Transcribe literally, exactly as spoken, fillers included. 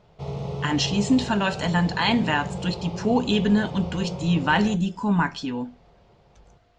Anschließend verläuft er landeinwärts durch die Poebene und durch die Valli di Comacchio.